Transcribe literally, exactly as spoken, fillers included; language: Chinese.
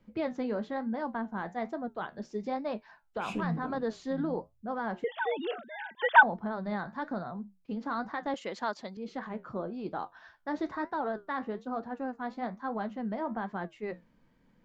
变成有些人没有办法在这么短的时间内转换他们的思路，没有办法去像我朋友那样，他可能平常他在学校成绩是还可以的，但是他到了大学之后，他就会发现他完全没有办法去